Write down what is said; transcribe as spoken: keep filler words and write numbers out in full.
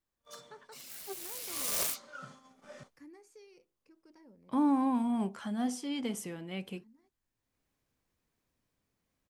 なんだろう。悲しい曲だよね。うんうんうん、悲しいですよね。結